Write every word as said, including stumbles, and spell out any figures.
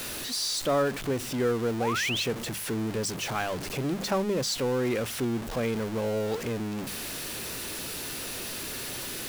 Start with your relationship to food as a child. Can you tell me a story of food playing a role in